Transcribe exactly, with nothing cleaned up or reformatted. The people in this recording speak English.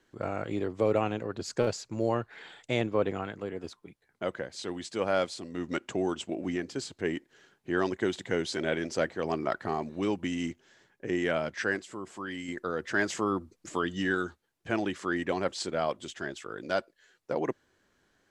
uh, either vote on it or discuss more and voting on it later this week. Okay, so we still have some movement towards what we anticipate here on the Coast to Coast and at inside carolina dot com will be a uh, transfer free or a transfer for a year, penalty free. Don't have to sit out, just transfer. And that that would